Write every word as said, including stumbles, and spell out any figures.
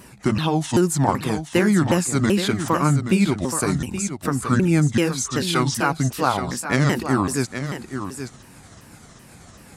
The Whole Foods Market. They're your destination for unbeatable savings, from premium gifts to show-stopping flowers and irresistible.